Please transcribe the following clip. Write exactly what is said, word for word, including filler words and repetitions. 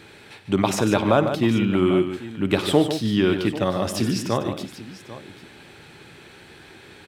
de Marcel Lerman, qui est le, le garçon qui, euh, qui est un, un styliste, hein, et qui,